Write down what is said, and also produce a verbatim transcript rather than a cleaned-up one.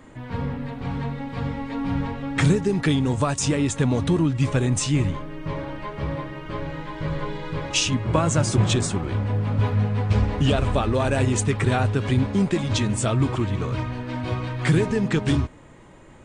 Credem că inovația este motorul diferențierii și baza succesului, iar valoarea este creată prin inteligența lucrurilor. Credem că prin